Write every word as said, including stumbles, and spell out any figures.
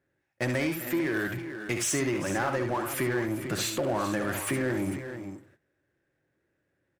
And they feared exceedingly. Now they weren't fearing the storm, they were fearing